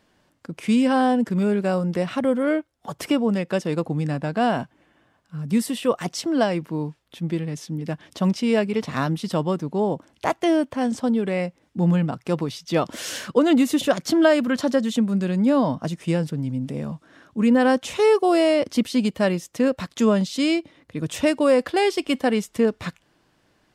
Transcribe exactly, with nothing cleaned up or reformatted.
그 귀한 금요일 가운데 하루를 어떻게 보낼까 저희가 고민하다가 아, 뉴스쇼 아침 라이브 준비를 했습니다. 정치 이야기를 잠시 접어두고 따뜻한 선율에 몸을 맡겨보시죠. 오늘 뉴스쇼 아침 라이브를 찾아주신 분들은요. 아주 귀한 손님인데요. 우리나라 최고의 집시 기타리스트 박주원 씨, 그리고 최고의 클래식 기타리스트 박